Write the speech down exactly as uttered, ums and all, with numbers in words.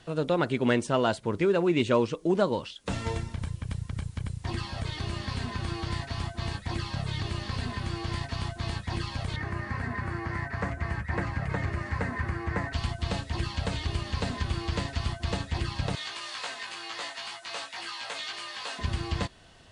Hola a tothom, aquí comença l'Esportiu d'avui dijous u d'agost.